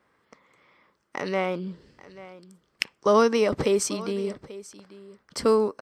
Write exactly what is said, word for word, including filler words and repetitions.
and then and then lower the opacity to